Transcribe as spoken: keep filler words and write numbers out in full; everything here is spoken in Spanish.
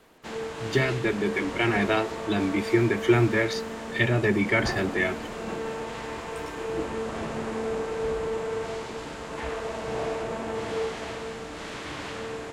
Ya desde temprana edad la ambición de Flanders era dedicarse al teatro.